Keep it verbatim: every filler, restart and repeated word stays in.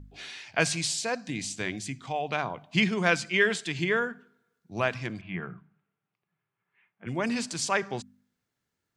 As he said these things, he called out, "He who has ears to hear, let him hear." And when his disciples